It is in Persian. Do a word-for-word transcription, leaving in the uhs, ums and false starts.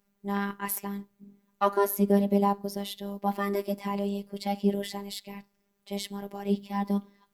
نه اصلا. آکاش سیگاری به لب گذاشت و با فندک طلایی کوچکی روشنش کرد. چشما رو باریک کرد و